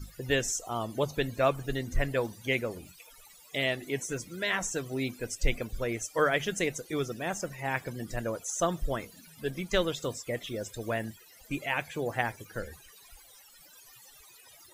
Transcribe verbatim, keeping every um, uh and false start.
this um, what's been dubbed the Nintendo Giga Leak. And it's this massive leak that's taken place, or I should say it's, it was a massive hack of Nintendo at some point. The details are still sketchy as to when the actual hack occurred.